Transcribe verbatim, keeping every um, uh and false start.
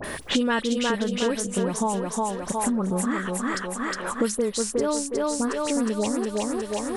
She imagined she heard voices in the hall, but someone laughed. Was there still laughter in the wall?